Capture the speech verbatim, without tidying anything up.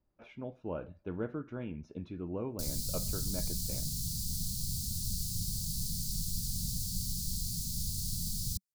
After the exceptional flood, the river drains into the lowlands of Turkmenistan.